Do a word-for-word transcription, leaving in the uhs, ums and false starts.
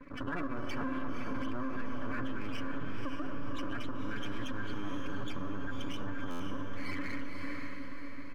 For one of the challenges for the imagination, so that's what imagination is about, that's what we have to solve for.